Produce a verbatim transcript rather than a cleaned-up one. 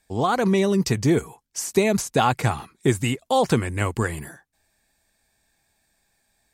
A lot of mailing to do. Stamps dot com is the ultimate no-brainer.